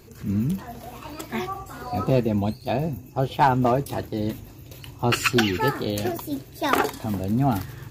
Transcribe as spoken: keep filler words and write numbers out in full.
음. cái để một chở họ sang nói chả chị họ xì đấy chị thằng đấy nhá